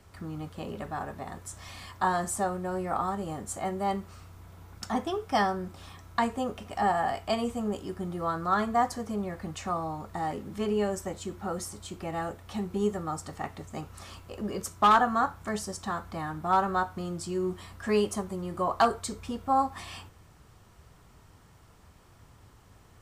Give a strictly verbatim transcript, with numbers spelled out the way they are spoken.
communicate about events. Uh, so know your audience. And then I think um, I think uh, anything that you can do online, that's within your control. Uh, videos that you post, that you get out, can be the most effective thing. It's bottom up versus top down. Bottom up means you create something, you go out to people,